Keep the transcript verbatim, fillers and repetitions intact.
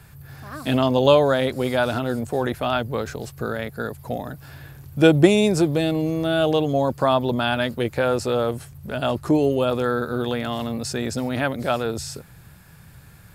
Wow. And on the low rate, we got one hundred forty-five bushels per acre of corn. The beans have been a little more problematic because of uh, cool weather early on in the season. We haven't got as